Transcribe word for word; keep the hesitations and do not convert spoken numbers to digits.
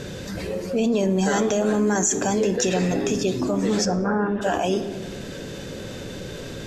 Bene iyo mihanda yo mu mazi kandi igira amategeko mpuzamahanga ayi